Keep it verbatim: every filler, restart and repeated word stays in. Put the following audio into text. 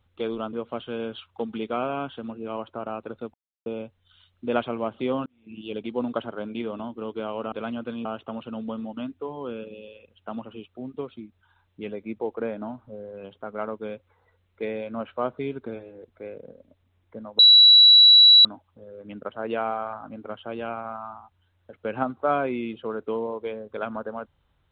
que durante dos fases complicadas hemos llegado a estar a trece de, de la salvación y el equipo nunca se ha rendido, ¿no? Creo que ahora el año tenido, estamos en un buen momento, eh, estamos a seis puntos y, y el equipo cree, ¿no? Eh, está claro que, que no es fácil, que, que, que no. Bueno, eh, mientras haya mientras haya esperanza y sobre todo que, que las matemáticas